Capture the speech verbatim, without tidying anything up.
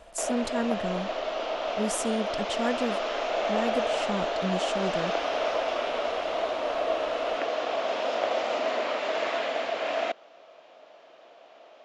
Some time ago, received a charge of ragged shot in the shoulder.